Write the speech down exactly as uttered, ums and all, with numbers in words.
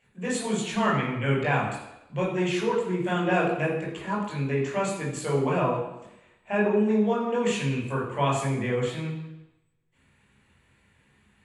This was charming, no doubt, but they shortly found out that the captain they trusted so well had only one notion for crossing the ocean: